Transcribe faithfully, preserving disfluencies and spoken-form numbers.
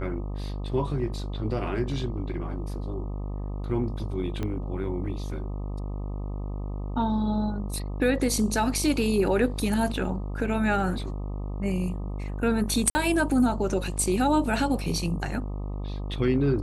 약간 정확하게 저- 전달 안 해주신 분들이 많이 있어서 그런 부분이 좀 어려움이 있어요. 아, 그럴 때 진짜 확실히 어렵긴 하죠. 그러면, 그쵸. 네. 그러면 디자이너분하고도 같이 협업을 하고 계신가요? 저희는